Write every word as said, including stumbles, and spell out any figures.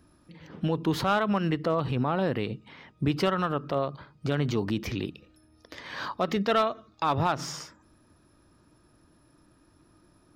ମୁଁ ତୁଷାର ମଣ୍ଡିତ ହିମାଳୟରେ ବିଚରଣରତ ଜଣେ ଯୋଗୀ ଥିଲି। ଅତୀତର ଆଭାସ